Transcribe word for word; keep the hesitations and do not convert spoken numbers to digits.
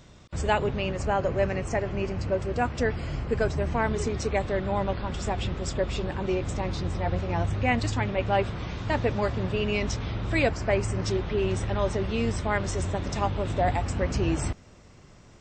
So that would mean as well that women, instead of needing to go to a doctor, could go to their pharmacy to get their normal contraception prescription and the extensions and everything else. Again, just trying to make life that bit more convenient, free up space in G Ps, and also use pharmacists at the top of their expertise.